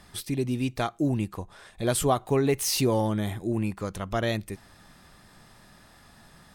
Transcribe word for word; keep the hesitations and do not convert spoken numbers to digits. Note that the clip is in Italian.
stile di vita unico e la sua collezione unico, tra parentesi.